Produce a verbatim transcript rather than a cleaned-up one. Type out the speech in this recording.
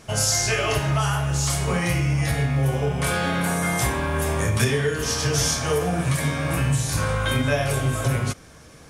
Myself by this way anymore, and there's just no use in that old thing.